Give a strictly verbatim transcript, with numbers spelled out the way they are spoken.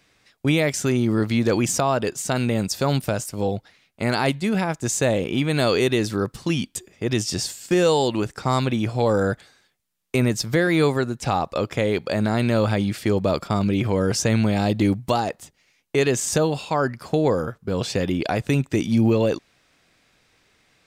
we actually reviewed that. We saw it at Sundance Film Festival, and I do have to say, even though it is replete, it is just filled with comedy horror, and it's very over the top, okay? And I know how you feel about comedy horror, same way I do, but it is so hardcore, Bill Shetty. I think that you will at